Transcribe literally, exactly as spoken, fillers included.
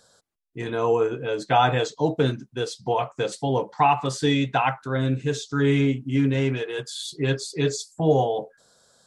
You know, as God has opened this book that's full of prophecy, doctrine, history, you name it, it's it's it's full